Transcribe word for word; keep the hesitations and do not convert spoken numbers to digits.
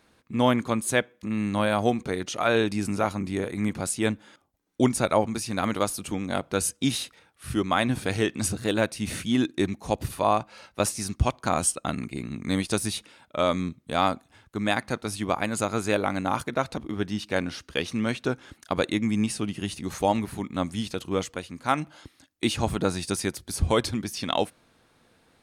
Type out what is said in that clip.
neuen Konzepten, neuer Homepage, all diesen Sachen, die irgendwie passieren. Und es hat auch ein bisschen damit was zu tun gehabt, dass ich für meine Verhältnisse relativ viel im Kopf war, was diesen Podcast anging. Nämlich, dass ich ähm, ja gemerkt habe, dass ich über eine Sache sehr lange nachgedacht habe, über die ich gerne sprechen möchte, aber irgendwie nicht so die richtige Form gefunden habe, wie ich darüber sprechen kann. Ich hoffe, dass ich das jetzt bis heute ein bisschen auf